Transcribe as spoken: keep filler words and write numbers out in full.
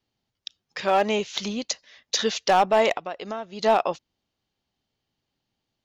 Kearney flieht, trifft dabei aber immer wieder auf